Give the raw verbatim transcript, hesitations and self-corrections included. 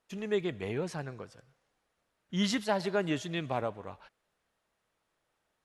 주님에게 매여 사는 거잖아요. 이십사 시간 예수님 바라보라.